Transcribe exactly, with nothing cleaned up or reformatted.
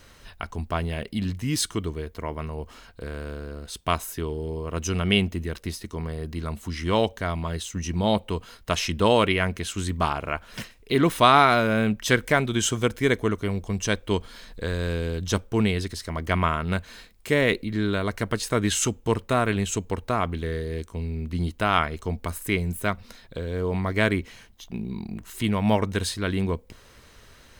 accompagna il disco, dove trovano eh, spazio ragionamenti di artisti come Dylan Fujioka, Mai Sugimoto, Tashidori, anche Suzy Barra, e lo fa eh, cercando di sovvertire quello che è un concetto eh, giapponese che si chiama gaman, che è il, la capacità di sopportare l'insopportabile con dignità e con pazienza, eh, o magari fino a mordersi la lingua